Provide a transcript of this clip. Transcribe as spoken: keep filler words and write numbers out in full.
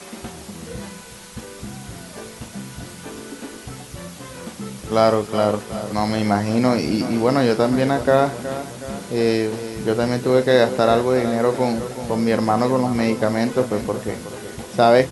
Claro, claro, no me imagino. Y, y bueno, yo también acá, eh, yo también tuve que gastar algo de dinero con, con mi hermano con los medicamentos, pues porque, ¿sabes?